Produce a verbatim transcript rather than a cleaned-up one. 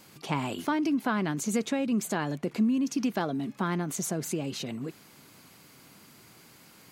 K. Finding Finance is a trading style of the Community Development Finance Association, which